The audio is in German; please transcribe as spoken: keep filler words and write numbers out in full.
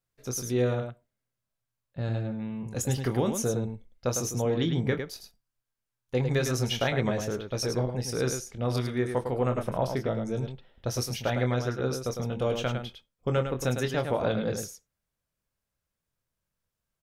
dass wir ähm, es nicht gewohnt sind, dass es neue Ligen gibt, denken wir, es ist in Stein gemeißelt, was ja überhaupt nicht so ist. Genauso wie wir vor Corona davon ausgegangen sind, dass es in Stein gemeißelt ist, dass man in Deutschland hundert Prozent sicher vor allem ist.